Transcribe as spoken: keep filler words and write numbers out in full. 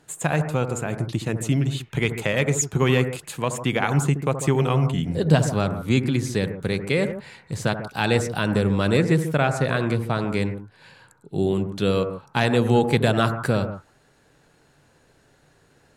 Zeit war das eigentlich ein ziemlich prekäres Projekt, was die Raumsituation anging. Das war wirklich sehr prekär. Es hat alles an der Manegestraße angefangen und äh, eine Woche danach äh,